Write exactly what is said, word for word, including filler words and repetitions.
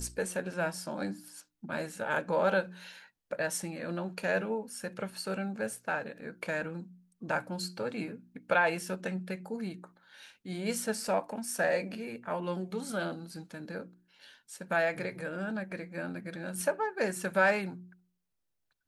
especializações, mas agora, assim, eu não quero ser professora universitária, eu quero dar consultoria. E para isso eu tenho que ter currículo. E isso você só consegue ao longo dos anos, entendeu? Você vai agregando, agregando, agregando. Você vai ver, você vai.